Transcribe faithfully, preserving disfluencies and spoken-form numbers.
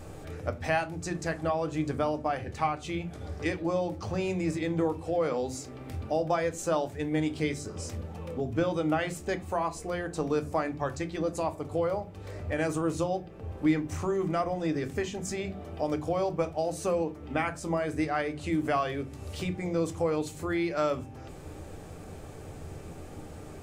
a patented technology developed by Hitachi. It will clean these indoor coils all by itself in many cases. We'll build a nice thick frost layer to lift fine particulates off the coil, and as a result, we improve not only the efficiency on the coil, but also maximize the I A Q value, keeping those coils free of